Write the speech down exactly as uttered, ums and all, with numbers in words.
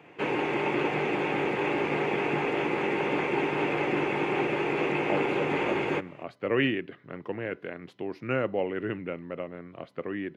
Alltså att en asteroid, en komet är en stor snöboll i rymden, medan en asteroid